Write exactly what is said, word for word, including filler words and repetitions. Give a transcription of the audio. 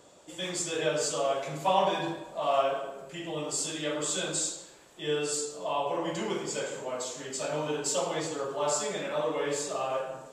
Things that has uh, confounded uh, people in the city ever since is uh, what do we do with these extra wide streets? I know that in some ways they're a blessing, and in other ways uh,